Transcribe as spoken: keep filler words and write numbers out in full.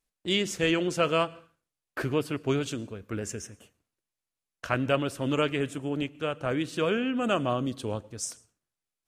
이 세 용사가 그것을 보여준 거예요. 블레셋에게. 간담을 서늘하게 해주고 오니까 다윗이 얼마나 마음이 좋았겠어요.